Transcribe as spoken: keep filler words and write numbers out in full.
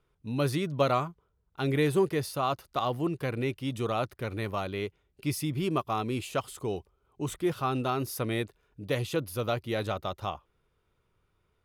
مزید برآں، انگریزوں کے ساتھ تعاون کرنے کی جرات کرنے والے کسی بھی مقامی شخص کو اس کے خاندان سمیت دہشت زدہ کیا جاتا تھا۔